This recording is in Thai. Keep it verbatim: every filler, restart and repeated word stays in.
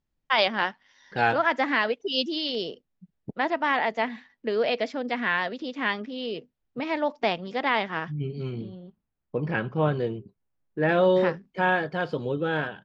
ใช่ค่ะแล้วอาจครับจะหาวิธีที่รัฐบาลอาจจะหรือเอกชนจะหาวิธีทางที่ไม่ให้โลกแตกนี้ก็ได้ค่ะอืมอืมอืมผมถามข้อหนึ่งแล้วค่ะถ้าถ้าสมมุติว่า